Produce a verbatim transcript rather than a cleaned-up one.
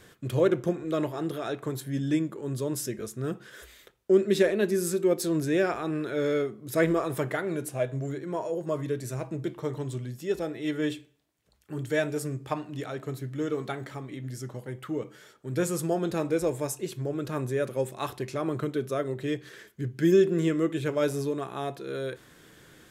Und heute pumpen da noch andere Altcoins wie Link und sonstiges, ne? Und mich erinnert diese Situation sehr an, äh, sag ich mal, an vergangene Zeiten, wo wir immer auch mal wieder diese hatten, Bitcoin konsolidiert dann ewig und währenddessen pumpen die Altcoins wie blöde und dann kam eben diese Korrektur. Und das ist momentan das, auf was ich momentan sehr drauf achte. Klar, man könnte jetzt sagen, okay, wir bilden hier möglicherweise so eine Art, äh,